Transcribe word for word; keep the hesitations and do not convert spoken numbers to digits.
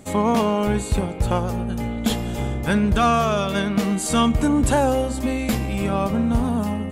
for is your touch, and darling, something tells me you're enough.